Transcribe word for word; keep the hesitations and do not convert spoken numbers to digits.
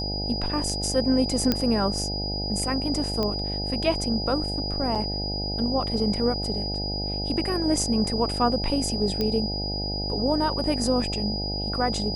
he passed suddenly to something else and sank into thought, forgetting both the prayer and what had interrupted it. He began listening to what Father Pacey was reading, but worn out with exhaustion, he gradually